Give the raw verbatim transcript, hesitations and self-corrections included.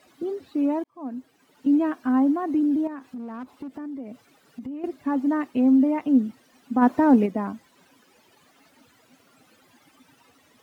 ᱤᱧ ᱥᱮᱭᱟᱨ ᱠᱷᱚᱱ ᱤᱧᱟᱹᱜ ᱟᱭᱢᱟ ᱫᱤᱱ ᱨᱮᱭᱟᱜ ᱞᱟᱵᱷ ᱪᱮᱛᱟᱱ ᱨᱮ ᱰᱷᱮᱨ ᱠᱷᱟᱡᱽᱱᱟ ᱮᱢ ᱨᱮᱭᱟᱜ ᱤᱧ ᱵᱟᱛᱟᱣ ᱞᱮᱫᱟ।